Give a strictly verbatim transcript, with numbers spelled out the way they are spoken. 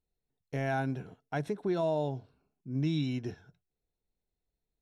And I think we all need